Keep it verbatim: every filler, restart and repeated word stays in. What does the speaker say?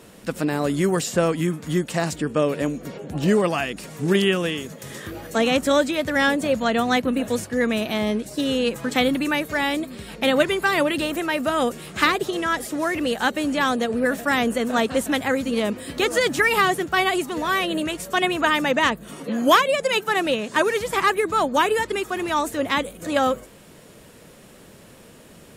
the finale, you were so, you, you cast your vote, and you were like, really... Like I told you at the round table, I don't like when people screw me, and he pretended to be my friend, and it would have been fine. I would have gave him my vote had he not swore to me up and down that we were friends and like this meant everything to him. Get to the jury house and find out he's been lying and he makes fun of me behind my back. Why do you have to make fun of me? I would have just had your vote. Why do you have to make fun of me also and add, you know,